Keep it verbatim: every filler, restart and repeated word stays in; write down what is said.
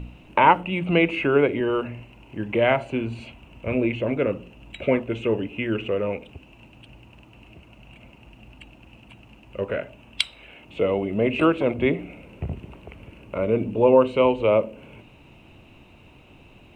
After you've made sure that your your gas is unleashed, I'm going to point this over here so I don't... Okay. So we made sure it's empty. I didn't blow ourselves up.